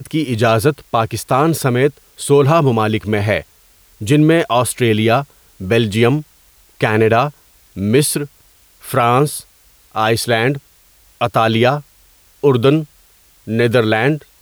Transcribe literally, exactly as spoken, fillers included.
کی اجازت پاکستان سمیت سولہ ممالک میں ہے جن میں آسٹریلیا، بیلجئیم، کینیڈا، مصر، فرانس، آئس لینڈ، اطالیہ، اردن، نیدرلینڈ